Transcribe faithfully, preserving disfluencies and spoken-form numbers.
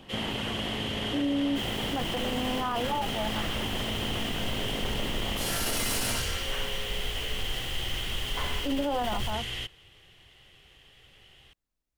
อืมเหมือนเป็นงานแรกเลยค่ะอินเทอร์เหรอคะ